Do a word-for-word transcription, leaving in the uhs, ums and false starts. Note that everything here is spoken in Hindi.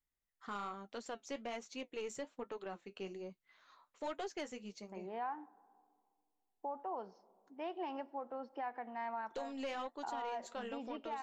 हाँ, तो सबसे बेस्ट ये प्लेस है फोटोग्राफी के लिए। फोटोज कैसे सही खींचेंगे? है यार। फोटोज देख लेंगे, फोटोज क्या करना है वहां पर। तुम ले आओ, कुछ अरेंज कर लो डीजे के फोटोज।